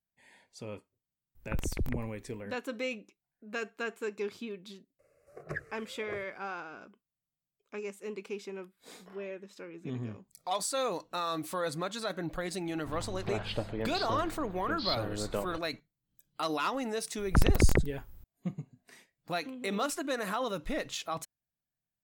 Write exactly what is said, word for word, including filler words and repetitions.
So that's one way to learn. That's a big, that that's like a huge, I'm sure, uh, I guess, indication of where the story is going to mm-hmm. go. Also, um, for as much as I've been praising Universal lately, good on for Warner Brothers for, like, allowing this to exist. Yeah. Like, mm-hmm. it must have been a hell of a pitch. I'll